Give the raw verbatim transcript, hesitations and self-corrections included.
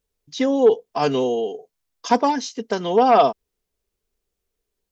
一応、あの、カバーしてたのは